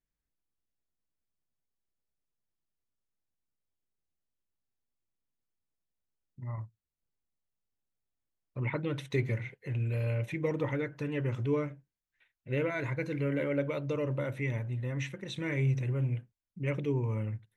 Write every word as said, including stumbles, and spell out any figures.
اه. طب لحد ما تفتكر ال- في برضه حاجات تانية بياخدوها، اللي هي بقى الحاجات اللي يقول لك بقى الضرر بقى فيها دي، اللي هي مش فاكر اسمها ايه تقريبا. بياخدوا